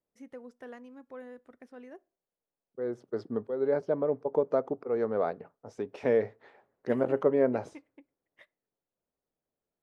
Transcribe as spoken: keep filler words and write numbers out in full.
si te gusta el anime por, eh, por casualidad. Pues, pues me podrías llamar un poco otaku, pero yo me baño. Así que, ¿qué me recomiendas?